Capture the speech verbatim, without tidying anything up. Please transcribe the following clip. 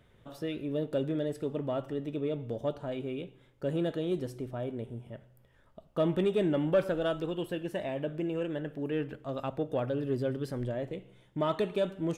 आपसे इवन कल भी मैंने इसके ऊपर बात करी थी कि भैया बहुत हाई है, ये कहीं ना कहीं ये जस्टिफाइड नहीं है। कंपनी के नंबर्स अगर आप देखो तो उस तरीके से एडअप भी नहीं हो रहे। मैंने पूरे आपको क्वार्टरली रिजल्ट भी समझाए थे। Market cap